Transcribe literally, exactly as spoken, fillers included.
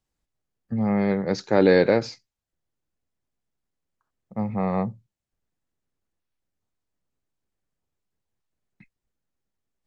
A ver, escaleras. Ajá.